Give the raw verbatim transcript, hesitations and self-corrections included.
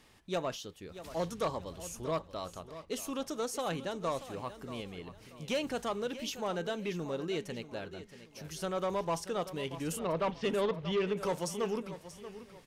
yavaşlatıyor. Adı da havalı, surat dağıtan. E suratı da sahiden dağıtıyor, hakkını yemeyelim. Gank atanları pişman eden bir numaralı yeteneklerden. Çünkü sen adama baskın atmaya gidiyorsun, adam seni alıp diğerinin kafasına vurup